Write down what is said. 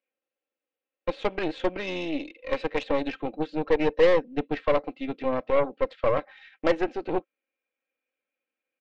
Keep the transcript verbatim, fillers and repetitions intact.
Sobre, sobre essa questão aí dos concursos, eu queria até depois falar contigo, eu tenho até algo para te falar, mas antes eu